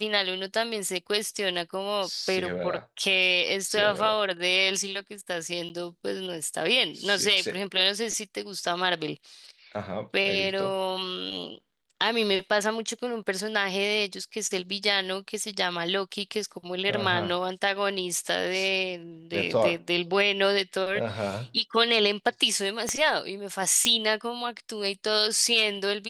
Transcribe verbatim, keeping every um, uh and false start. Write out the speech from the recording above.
final uno también se cuestiona como, Sí, es pero ¿por verdad. qué Sí, estoy es a verdad. favor de él si lo que está haciendo pues no está bien? No Sí, sé, sí. por ejemplo, no sé si te gusta Marvel, Ajá, he visto. pero mm, a mí me pasa mucho con un personaje de ellos que es el villano que se llama Loki, que es como el hermano Ajá. antagonista de, De de, de- Thor. del bueno de Thor, Ajá. y con él empatizo demasiado y me fascina cómo actúa y todo siendo el